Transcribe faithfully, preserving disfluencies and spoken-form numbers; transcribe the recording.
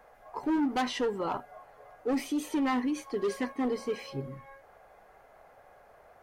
Krumbachowa, aussi scénariste de certains de ses films.